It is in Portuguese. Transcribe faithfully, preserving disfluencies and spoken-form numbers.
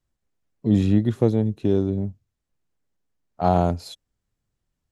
Os ricos fazem riqueza. Ah,